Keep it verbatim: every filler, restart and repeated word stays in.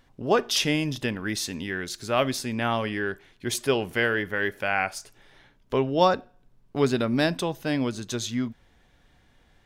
What changed in recent years? Because obviously now you're you're still very, very fast. But what, was it a mental thing? Was it just you?